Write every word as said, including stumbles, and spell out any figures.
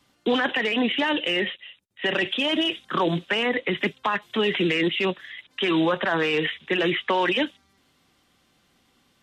una tarea inicial es, se requiere romper este pacto de silencio que hubo a través de la historia